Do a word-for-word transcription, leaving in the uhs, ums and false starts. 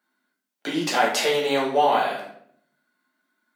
B titanium wire.